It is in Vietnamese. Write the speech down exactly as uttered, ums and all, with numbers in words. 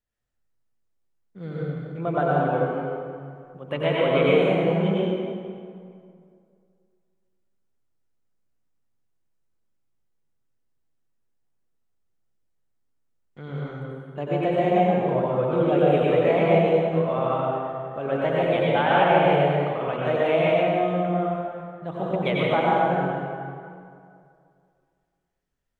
Ừ. Nhưng mà bạn là một một tay nghe của dễ đúng không nhỉ? Ừ. Tại vì tai nghe nó cũng có có nhiều loại kiểu tai nghe, có có loại tai nghe nhét tai này, có loại tai nghe nó nó, nó không có nhét vào tai.